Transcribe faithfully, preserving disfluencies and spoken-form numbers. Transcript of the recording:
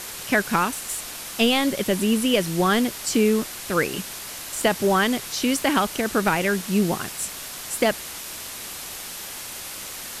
care costs, and it's as easy as one, two, three. Step one, choose the healthcare provider you want. Step